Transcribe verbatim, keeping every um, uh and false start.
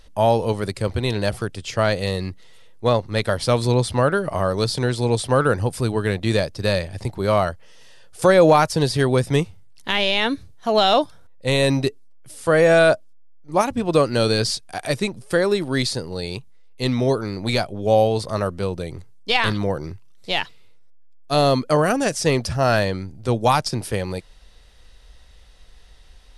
all over the company in an effort to try and, well, make ourselves a little smarter, our listeners a little smarter, and hopefully we're going to do that today. I think we are. Freya Watson is here with me. I am. Hello. And Freya, a lot of people don't know this. I think fairly recently in Morton, we got walls on our building. Yeah. In Morton. Yeah. Um, around that same time, the Watson family,